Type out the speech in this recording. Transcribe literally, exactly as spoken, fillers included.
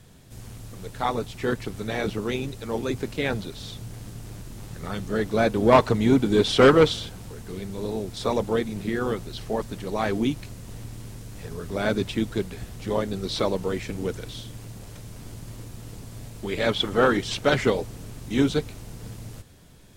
from the College Church of the Nazarene in Olathe, Kansas. And I'm very glad to welcome you to this service. We're doing a little celebrating here of this fourth of July week, and we're glad that you could join in the celebration with us. We have some very special music